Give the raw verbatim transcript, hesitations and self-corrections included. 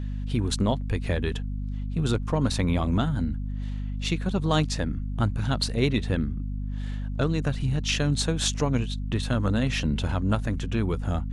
He was not pig-headed. He was a promising young man. She could have liked him, and perhaps aided him, only that he had shown so strong a determination to have nothing to do with her.